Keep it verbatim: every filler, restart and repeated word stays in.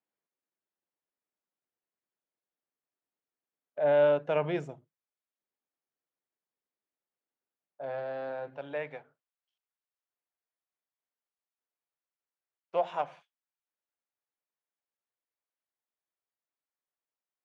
آآ ترابيزة. آآ تلاجة. تُحَف.